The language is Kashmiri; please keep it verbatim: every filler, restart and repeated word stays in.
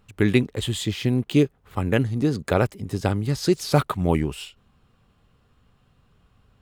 بلڈنگ ایسوسیشن کہ فنڈن ہٕندس غلط انتظامہس سۭتۍ سخ مویوس ۔